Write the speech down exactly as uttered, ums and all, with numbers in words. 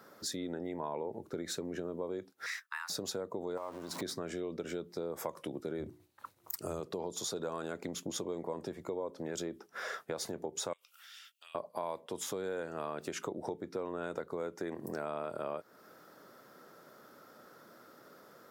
Jí není málo, o kterých se můžeme bavit. A já jsem se jako voják vždycky snažil držet faktů, tedy toho, co se dá nějakým způsobem kvantifikovat, měřit, jasně popsat. A, a to, co je těžko uchopitelné, takové ty